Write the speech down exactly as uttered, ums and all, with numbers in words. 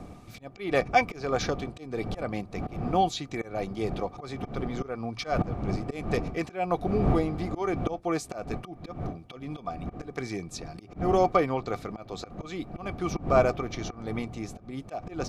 fine aprile, anche se ha lasciato intendere chiaramente che non si tirerà indietro. Quasi tutte le misure annunciate dal Presidente entreranno comunque in vigore dopo l'estate, tutte appunto all'indomani delle presidenziali. L'Europa, inoltre, ha affermato Sarkozy, non è più sul baratro e ci sono elementi di stabilità della